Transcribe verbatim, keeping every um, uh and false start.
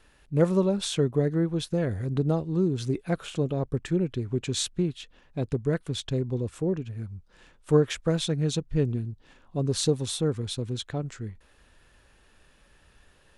Nevertheless, Sir Gregory was there, and did not lose the excellent opportunity which a speech at the breakfast table afforded him for expressing his opinion on the civil service of his country.